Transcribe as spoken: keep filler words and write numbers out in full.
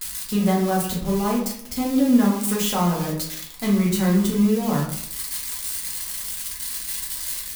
He then left a polite, tender note for Charlotte and returned to New York.